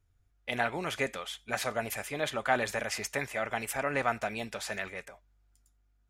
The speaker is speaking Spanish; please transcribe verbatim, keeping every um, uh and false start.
En algunos guetos, las organizaciones locales de resistencia organizaron levantamientos en el gueto.